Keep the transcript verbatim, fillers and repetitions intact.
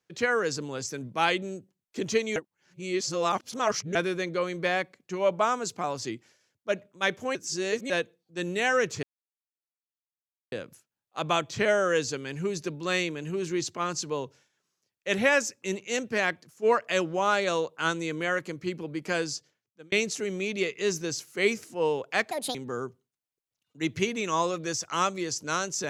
the terrorism list, and Biden continued. He is a lot smarter rather than going back to Obama's policy. But my point is that the narrative about terrorism and who's to blame and who's responsible, it has an impact for a while on the American people because the mainstream media is this faithful echo chamber repeating all of this obvious nonsense.